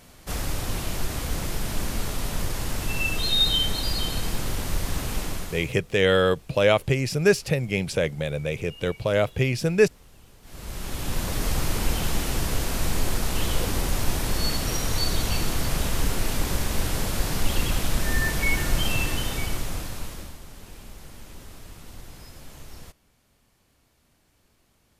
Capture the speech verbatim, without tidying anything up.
They hit their playoff pace in this ten-game segment, and they hit their playoff pace in this.